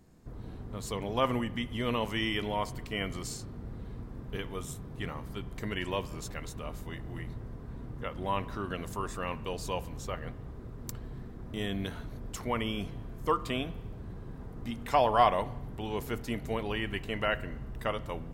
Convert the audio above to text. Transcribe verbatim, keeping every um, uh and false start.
So in eleven, we beat U N L V and lost to Kansas. It was, you know, the committee loves this kind of stuff. We we got Lon Kruger in the first round, Bill Self in the second. In twenty thirteen, beat Colorado, blew a fifteen-point lead. They came back and cut it to